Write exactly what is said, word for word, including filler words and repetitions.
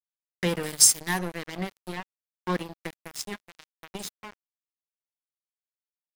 pero el Senado de Venecia, por intercesión del arzobispo,